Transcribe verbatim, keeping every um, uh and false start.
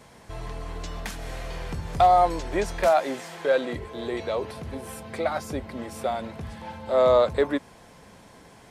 Um, this car is fairly laid out. It's classic Nissan. Uh, every